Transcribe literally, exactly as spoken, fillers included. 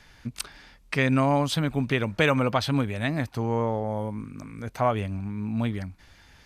que no se me cumplieron, pero me lo pasé muy bien, ¿eh? Estuvo, estaba bien, muy bien.